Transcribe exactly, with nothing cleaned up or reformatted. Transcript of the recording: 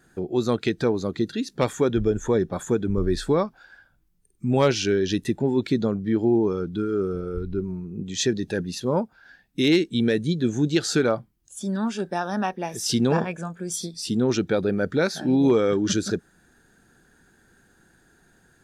aux enquêteurs, aux enquêtrices, parfois de bonne foi et parfois de mauvaise foi. Moi, je, j'ai été convoqué dans le bureau de, de, du chef d'établissement et il m'a dit de vous dire cela. Sinon, je perdrais ma place, sinon, par exemple aussi. Sinon, je perdrais ma place ah, ou, euh, ou je serais